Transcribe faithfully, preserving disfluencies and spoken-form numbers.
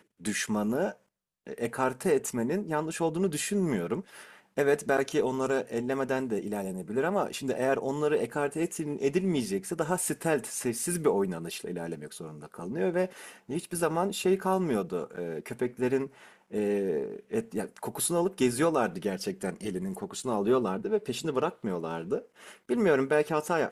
düşmanı e, ekarte etmenin yanlış olduğunu düşünmüyorum. Evet, belki onları ellemeden de ilerlenebilir ama şimdi eğer onları ekarte edil- edilmeyecekse daha stealth, sessiz bir oynanışla ilerlemek zorunda kalınıyor ve hiçbir zaman şey kalmıyordu. E, köpeklerin e, et, ya, kokusunu alıp geziyorlardı gerçekten, elinin kokusunu alıyorlardı ve peşini bırakmıyorlardı. Bilmiyorum, belki hata